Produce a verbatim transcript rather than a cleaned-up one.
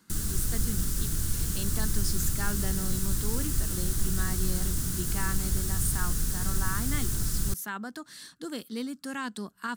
negli Stati Uniti. E intanto si scaldano i motori per le primarie repubblicane della South Carolina il prossimo sabato, dove l'elettorato